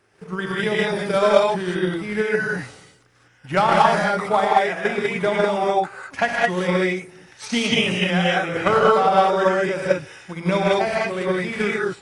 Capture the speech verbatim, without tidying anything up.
revealed himself to Peter. John hadn't quite, at least we don't know technically seen him yet, and heard about it already. That we know technically Peter